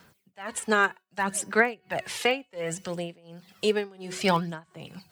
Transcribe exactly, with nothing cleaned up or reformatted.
That's not, that's great, but faith is believing even when you feel nothing.